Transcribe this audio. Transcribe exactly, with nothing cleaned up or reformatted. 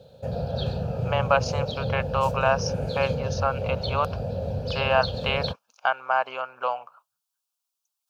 Members included Douglas Ferguson Elliott, J R Tate, and Marion Long.